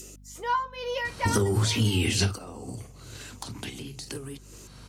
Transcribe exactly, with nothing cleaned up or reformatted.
Snow meteor down. Those years ago completed the